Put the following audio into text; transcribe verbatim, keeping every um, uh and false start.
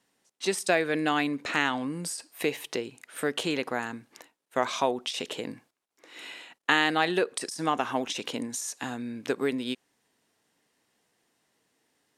just over nine pounds fifty for a kilogram for a whole chicken. And I looked at some other whole chickens um, that were in the U K.